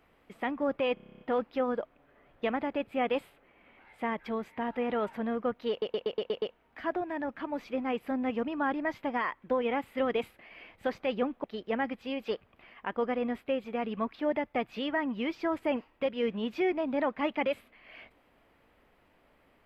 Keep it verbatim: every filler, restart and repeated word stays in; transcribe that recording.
さん号艇東京山田哲也です。さあ超スタート野郎、その動き角なのかもしれない、そんな読みもありましたが、どうやらスローです。そしてよん号機山口裕二、憧れのステージであり目標だった ジーワン 優勝戦、デビューにじゅうねんでの開花です。